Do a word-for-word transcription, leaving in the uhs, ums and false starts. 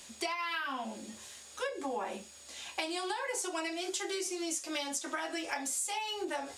down. Good boy. And you'll notice that when I'm introducing these commands to Bradley, I'm saying them